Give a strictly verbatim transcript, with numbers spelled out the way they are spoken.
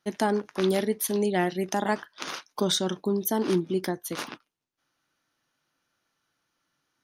Bertan oinarritzen dira herritarrak ko-sorkuntzan inplikatzeko.